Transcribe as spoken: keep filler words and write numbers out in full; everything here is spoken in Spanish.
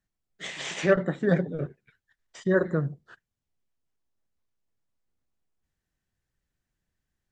Cierto, cierto, cierto.